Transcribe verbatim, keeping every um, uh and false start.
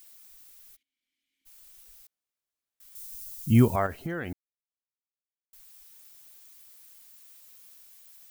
You are hearing